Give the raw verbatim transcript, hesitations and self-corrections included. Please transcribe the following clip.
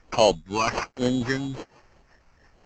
called blush engines.